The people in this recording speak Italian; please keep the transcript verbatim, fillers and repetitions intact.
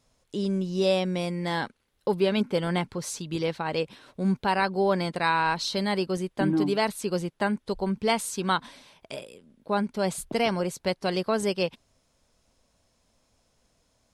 in Yemen ovviamente non è possibile fare un paragone tra scenari così tanto no. diversi, così tanto complessi, ma eh, quanto è estremo rispetto alle cose che